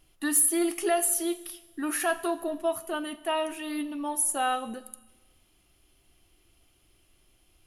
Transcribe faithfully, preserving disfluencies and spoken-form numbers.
De style classique, le château comporte un étage et une mansarde.